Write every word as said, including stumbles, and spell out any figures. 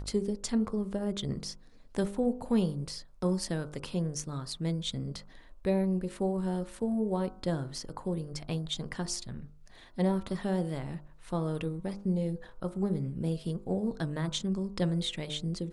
to the temple virgins, the four queens, also of the kings last mentioned, bearing before her four white doves according to ancient custom, and after her there followed a retinue of women making all imaginable demonstrations of